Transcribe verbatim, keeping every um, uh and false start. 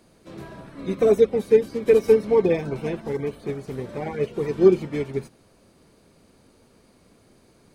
e trazer conceitos interessantes modernos, né, de pagamento de serviços ambientais, corredores de biodiversidade.